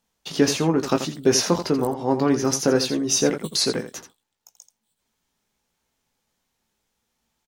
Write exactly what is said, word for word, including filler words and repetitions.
Le trafic baisse fortement, rendant les installations initiales obsolètes.